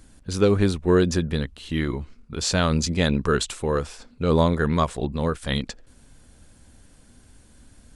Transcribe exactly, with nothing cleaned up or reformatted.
As though his words had been a cue, the sounds again burst forth, no longer muffled nor faint.